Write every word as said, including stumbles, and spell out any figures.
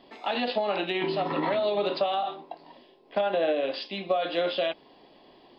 I just wanted to do something real over the top, kind of Steve Vai Joe style.